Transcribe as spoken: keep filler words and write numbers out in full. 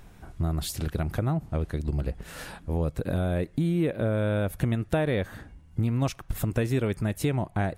на наш телеграм-канал, а вы как думали? Вот. И в комментариях немножко пофантазировать на тему, а